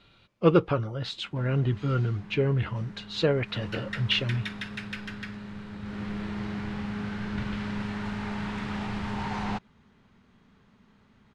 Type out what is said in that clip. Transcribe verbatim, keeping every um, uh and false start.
Other panelists were Andy Burnham, Jeremy Hunt, Sarah Tether and Shami.